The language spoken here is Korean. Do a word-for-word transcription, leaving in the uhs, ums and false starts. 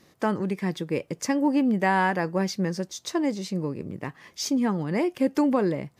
듣던 우리 가족의 애창곡입니다 라고 하시면서 추천해 주신 곡입니다. 신형원의 개똥벌레.